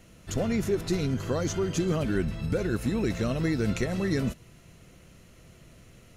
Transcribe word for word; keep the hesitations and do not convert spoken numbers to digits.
twenty fifteen Chrysler two hundred. Better fuel economy than Camry and